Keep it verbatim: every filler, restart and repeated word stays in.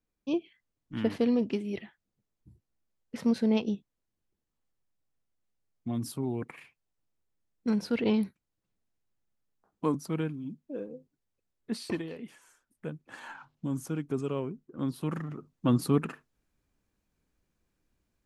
ايه، في امم فيلم الجزيرة، اسمه ثنائي. منصور. منصور ايه؟ منصور ال... الشريعي. استنى. منصور الجزراوي، منصور منصور